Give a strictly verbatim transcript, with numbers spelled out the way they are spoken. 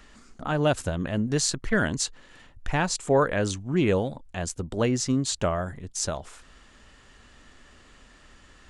I left them, and this appearance passed for as real as the blazing star itself.